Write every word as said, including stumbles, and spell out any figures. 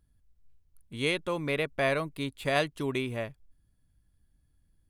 ਯਹ ਤੋ ਮੇਰੇ ਪੈਰੋਂ ਕੀ ਛੈਲ ਚੂੜੀ ਹੈ.